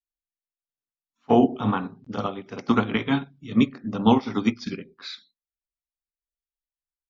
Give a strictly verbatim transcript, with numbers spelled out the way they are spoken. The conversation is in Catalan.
Fou amant de la literatura grega i amic de molts erudits grecs.